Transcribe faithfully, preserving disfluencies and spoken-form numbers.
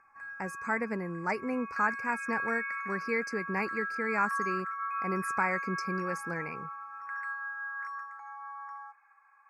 As part of an enlightening podcast network, we're here to ignite your curiosity and inspire continuous learning.